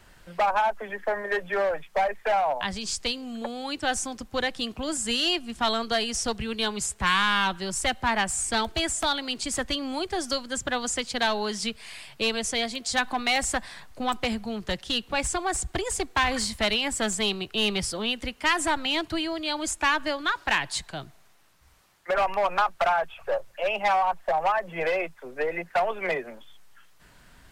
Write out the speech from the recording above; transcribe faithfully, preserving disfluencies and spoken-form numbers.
Os barracos de família de hoje, quais são? A gente tem muito assunto por aqui, inclusive falando aí sobre união estável, separação, pensão alimentícia, tem muitas dúvidas para você tirar hoje, Emerson, e a gente já começa com uma pergunta aqui, quais são as principais diferenças, Emerson, entre casamento e união estável na prática? Meu amor, na prática, em relação a direitos, eles são os mesmos.